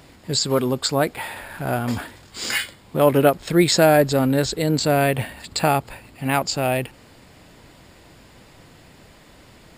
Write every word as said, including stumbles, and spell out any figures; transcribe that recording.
This is what it looks like. Um, welded up three sides on this, inside, top, and outside.